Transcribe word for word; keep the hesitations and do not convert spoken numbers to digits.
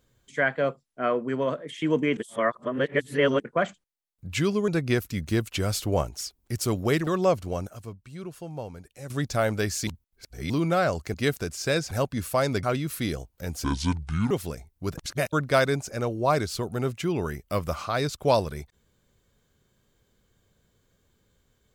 Stracco. Uh, we will. She will be the question. Jewelry and a gift you give just once. It's a way to your loved one of a beautiful moment every time they see. Blue Nile can gift that says help you find the how you feel and says it beautifully with expert guidance and a wide assortment of jewelry of the highest quality.